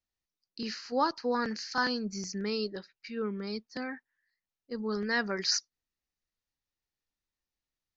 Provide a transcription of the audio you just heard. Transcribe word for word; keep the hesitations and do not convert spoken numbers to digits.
If what one finds is made of pure matter, it will never split.